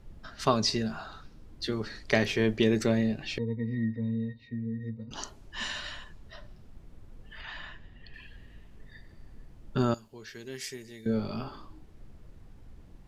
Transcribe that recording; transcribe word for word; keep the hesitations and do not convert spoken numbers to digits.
放弃了，就改学别的专业了，学了个日语专业，去日本了。嗯，我学的是这个